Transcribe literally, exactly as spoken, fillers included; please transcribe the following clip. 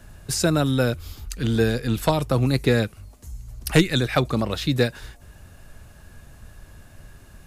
السنة الفارطة هناك هيئة للحوكمة الرشيدة